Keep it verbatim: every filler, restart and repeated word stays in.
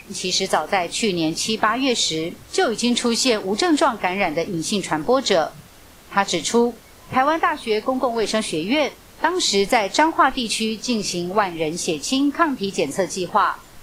其实早在去年七八月时，就已经出现无症状感染的隐性传播者。他指出，台湾大学公共卫生学院当时在彰化地区进行万人血清抗体检测计划，